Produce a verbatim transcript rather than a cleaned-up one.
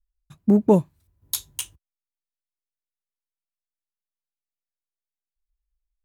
púpọ̀.